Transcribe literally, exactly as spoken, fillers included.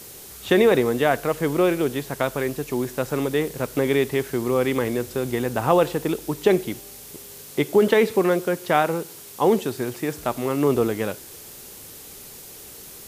शनिवारी म्हणजे अठरा फेब्रुवारी रोजी सकाळपर्यंतच्या चोवीस तासांमध्ये रत्नागिरी येथे फेब्रुवारी महिन्याचं गेल्या दहा वर्षातील उच्चांकी एकोणचाळीस पूर्णांक चार अंश सेल्सिअस तापमान नोंदवलं गेलं।